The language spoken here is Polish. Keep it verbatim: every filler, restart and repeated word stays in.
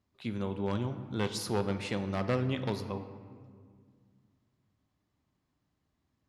Kiwnął dłonią, lecz słowem się nadal nie ozwał.